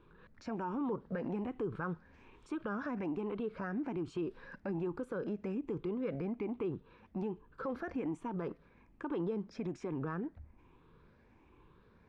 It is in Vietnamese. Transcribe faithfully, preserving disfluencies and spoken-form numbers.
Trong đó một bệnh nhân đã tử vong. Trước đó, hai bệnh nhân đã đi khám và điều trị ở nhiều cơ sở y tế từ tuyến huyện đến tuyến tỉnh, nhưng không phát hiện ra bệnh. Các bệnh nhân chỉ được chẩn đoán